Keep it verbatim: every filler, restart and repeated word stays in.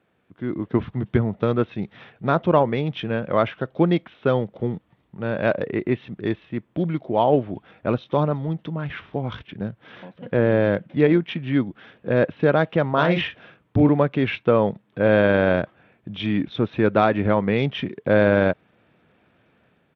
o que, o que eu fico me perguntando, assim, naturalmente, né, eu acho que a conexão com, né, esse, esse público-alvo, ela se torna muito mais forte, né? É, e aí eu te digo, é, será que é mais por uma questão é, de sociedade realmente, é,